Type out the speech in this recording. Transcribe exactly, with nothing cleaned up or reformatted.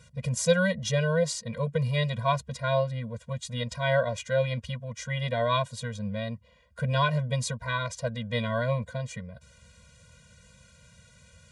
The considerate, generous, and open-handed hospitality with which the entire Australian people treated our officers and men could not have been surpassed had they been our own countrymen.